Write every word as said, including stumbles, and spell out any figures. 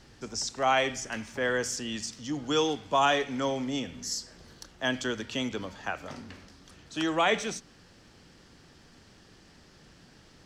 To the scribes and Pharisees, you will by no means enter the kingdom of heaven. So your righteous